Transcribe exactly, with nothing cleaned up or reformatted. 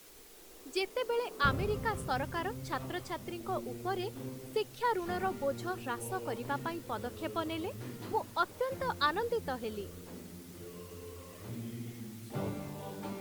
ଯେତେବେଳେ ଆମେରିକା ସରକାର ଛାତ୍ରଛାତ୍ରୀଙ୍କ ଉପରେ ଶିକ୍ଷା ଋଣର ବୋଝ ହ୍ରାସ କରିବା ପାଇଁ ପଦକ୍ଷେପ ନେଲେ, ମୁଁ ଅତ୍ୟନ୍ତ ଆନନ୍ଦିତ ହେଲି।